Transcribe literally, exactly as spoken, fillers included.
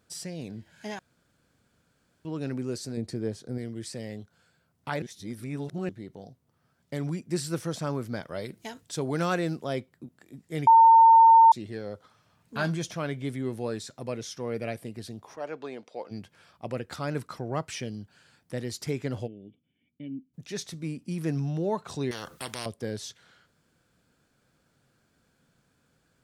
insane. Yeah. People are going to be listening to this and they're going to be saying, I see the people. And we this is the first time we've met, right? Yeah. So we're not in like any here. No. I'm just trying to give you a voice about a story that I think is incredibly important, about a kind of corruption that has taken hold. And just to be even more clear about this,